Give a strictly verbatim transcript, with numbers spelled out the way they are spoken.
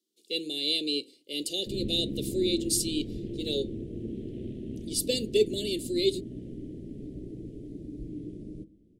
in Miami, and talking about the free agency, you know, you spend big money in free agency.